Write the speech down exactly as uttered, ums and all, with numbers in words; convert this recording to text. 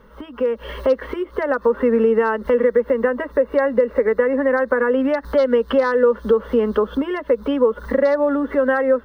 Sí que existe la posibilidad. El representante especial del secretario general para Libia teme que a los doscientos mil efectivos revolucionarios